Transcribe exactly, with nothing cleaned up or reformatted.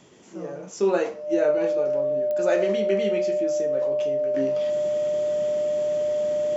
ya so like ya marriage not important to you cause like maybe maybe it makes you feel safe like okay maybe